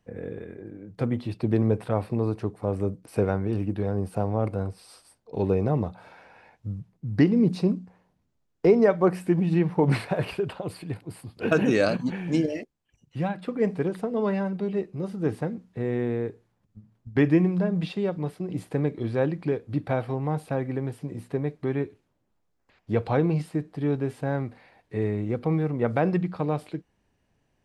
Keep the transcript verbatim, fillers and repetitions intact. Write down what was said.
Ee, tabii ki işte benim etrafımda da çok fazla seven ve ilgi duyan insan var dans olayına ama benim için en yapmak istemeyeceğim hobi belki de dans, biliyor musun? Hadi ya. Ni- Niye? Ya çok enteresan ama yani böyle nasıl desem, e, bedenimden bir şey yapmasını istemek, özellikle bir performans sergilemesini istemek böyle yapay mı hissettiriyor desem, e, yapamıyorum. Ya ben de bir kalaslık